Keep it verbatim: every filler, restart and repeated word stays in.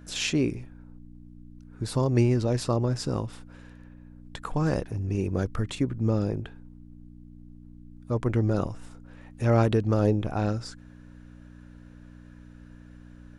It's she, who saw me as I saw myself, to quiet in me my perturbed mind, opened her mouth ere I did mind to ask,